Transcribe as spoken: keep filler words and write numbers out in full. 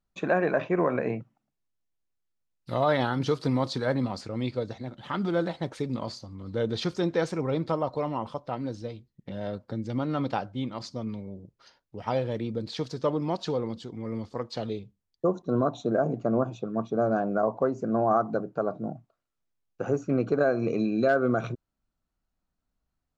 مش الاهلي الاخير ولا ايه؟ اه يا عم، شفت الماتش الاهلي مع سيراميكا ده؟ احنا الحمد لله اللي احنا كسبنا اصلا. ده, ده شفت انت ياسر ابراهيم طلع كوره من على الخط عامله ازاي؟ آه، كان زماننا متعدين اصلا و... وحاجه غريبه. انت شفت طب الماتش ولا ماتش ولا ما اتفرجتش عليه؟ شفت الماتش، الاهلي كان وحش الماتش ده، يعني لو كويس ان هو عدى بالثلاث نقط. تحس ان كده اللعب مخنوق.